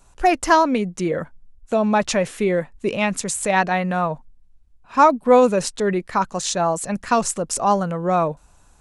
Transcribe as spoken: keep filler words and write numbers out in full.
Pray tell me, dear, though much I fear, the answer sad I know. How grow the sturdy cockle shells and cowslips all in a row?